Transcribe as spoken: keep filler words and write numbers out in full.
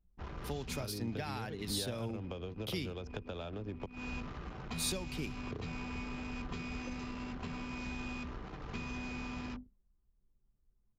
Full trust in God is so key. So key.